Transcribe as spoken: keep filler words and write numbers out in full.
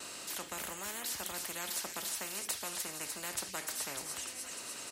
Les tropes romanes retirar-se perseguits pels indignats vacceus.